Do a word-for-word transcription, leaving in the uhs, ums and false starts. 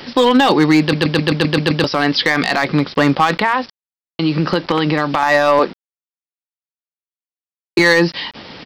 This little note, we read the on Instagram at I Can Explain Podcast, and you can click the link in our bio. Here's